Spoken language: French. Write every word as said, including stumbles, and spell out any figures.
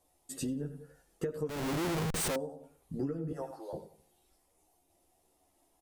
Style quatre-vingt mille cent Boulogne-Billancourt